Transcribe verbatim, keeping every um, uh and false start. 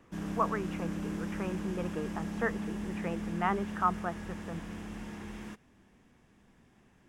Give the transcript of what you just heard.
What were you trained to do? You were trained to mitigate uncertainty. You were trained to manage complex systems.